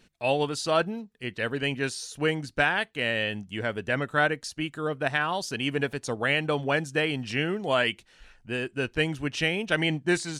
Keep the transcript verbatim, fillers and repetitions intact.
all of a sudden, it everything just swings back, and you have a Democratic Speaker of the House, and even if it's a random Wednesday in June, like, the, the things would change. I mean, this is